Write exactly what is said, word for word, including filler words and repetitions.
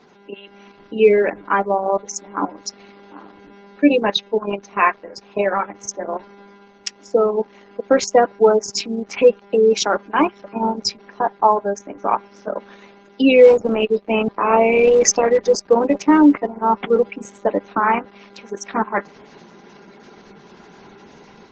ear, eyeball, the snout, um, pretty much fully intact. There's hair on it still. So the first step was to take a sharp knife and to cut all those things off. So ear is a major thing. I started just going to town, cutting off little pieces at a time, because it's kind of hard to